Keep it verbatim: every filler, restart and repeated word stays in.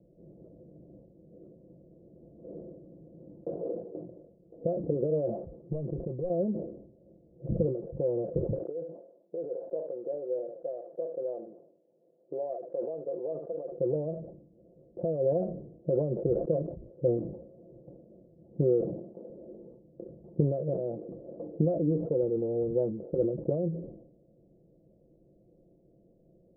Right, so we've got our Montesa blind. Just put them at spawn off the top here. There's a stop and go there, uh, stop and um, light. So one's got one pretty much the light, tail light, and one's for the stop. So yeah, not, uh, not useful anymore when one's pretty much blind.